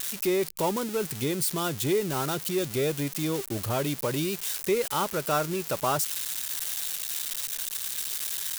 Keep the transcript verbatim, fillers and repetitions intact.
કે કોમનવેલ્થ ગેમ્સમાં જે નાણાકીય ગેરરીતિઓ ઉઘાડી પડી તે આ પ્રકારની તપાસ